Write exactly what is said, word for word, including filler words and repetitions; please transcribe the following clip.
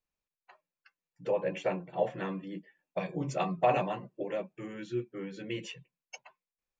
Dort entstanden Aufnahmen wie „Bei uns am Ballermann“ oder „Böse, böse Mädchen“.